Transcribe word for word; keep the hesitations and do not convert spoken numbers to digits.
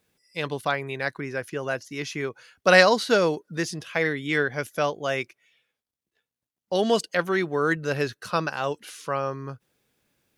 amplifying the inequities. I feel that's the issue. But I also, this entire year, have felt like almost every word that has come out from